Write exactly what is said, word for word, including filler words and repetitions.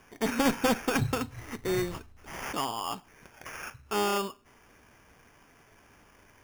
is Saw. Um,